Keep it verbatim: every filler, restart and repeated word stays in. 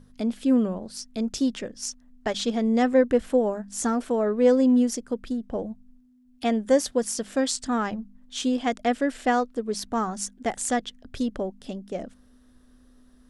and funerals and teachers, but she had never before sung for a really musical people. And this was the first time she had ever felt the response that such people can give.